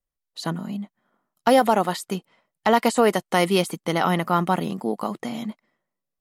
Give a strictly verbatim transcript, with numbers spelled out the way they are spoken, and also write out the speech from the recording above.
sanoin. Aja varovasti, äläkä soita tai viestittele ainakaan pariin kuukauteen.